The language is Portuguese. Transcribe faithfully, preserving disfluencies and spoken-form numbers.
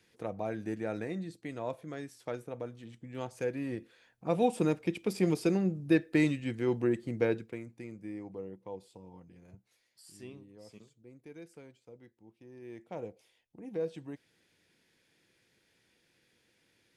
O trabalho dele além de spin-off, mas faz o trabalho de, de uma série avulso, né? Porque, tipo assim, você não depende de ver o Breaking Bad pra entender o Better Call Saul ali, né? Sim, E eu acho sim. isso bem interessante, sabe? Porque, cara, o universo de Breaking